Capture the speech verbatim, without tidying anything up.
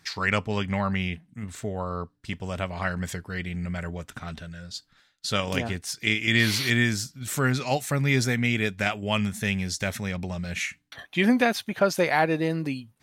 straight up will ignore me for people that have a higher mythic rating, no matter what the content is. So like yeah. it's, it, it is, it is for as alt friendly as they made it, that one thing is definitely a blemish. Do you think that's because they added in the